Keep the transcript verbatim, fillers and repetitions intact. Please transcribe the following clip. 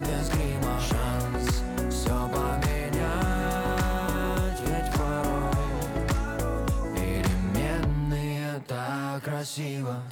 без грима. Шанс все поменять, ведь порой переменные так красиво.